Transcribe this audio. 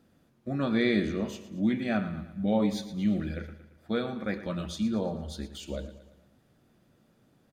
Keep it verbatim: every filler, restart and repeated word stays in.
Uno de ellos, William Boyce Mueller, fue un reconocido homosexual.